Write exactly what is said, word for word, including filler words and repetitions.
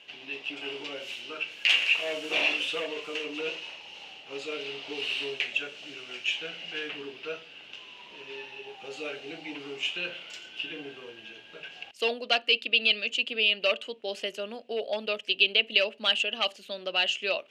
Milletvekilleri vardılar. Kaldırımlı müsabakalarını pazar günü Kozlu'da oynayacak bir ölçüde. B grubu da e, pazar günü bir ölçüde Kilimli'de oynayacaklar. Zonguldak'ta iki bin yirmi üç iki bin yirmi dört futbol sezonu U on dört liginde playoff maçları hafta sonunda başlıyor.